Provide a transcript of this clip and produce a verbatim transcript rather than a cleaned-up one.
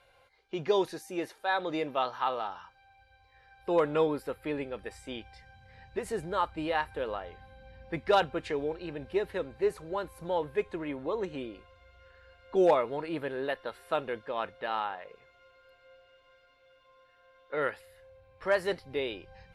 He goes to see his family in Valhalla. Thor knows the feeling of deceit. This is not the afterlife. The God Butcher won't even give him this one small victory, will he? Gorr won't even let the Thunder God die. Earth, present day.